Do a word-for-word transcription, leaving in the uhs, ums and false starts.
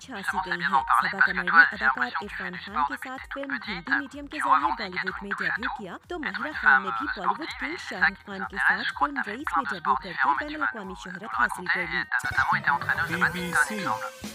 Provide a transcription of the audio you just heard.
छियासी गई है। सबा कमर ने अदाकार इरफान खान के साथ फिल्म हिंदी मीडियम के जरिए बॉलीवुड में डेब्यू किया, तो माहिरा खान ने भी बॉलीवुड किंग शाहरुख खान के साथ फिल्म रईस में डेब्यू करके बैनुल अक़वामी शोहरत हासिल कर ली।